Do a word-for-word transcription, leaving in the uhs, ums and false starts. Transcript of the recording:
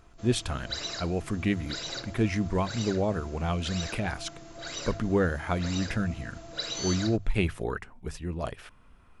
This time I will forgive you, because you brought me the water when I was in the cask. But beware how you return here, or you will pay for it with your life."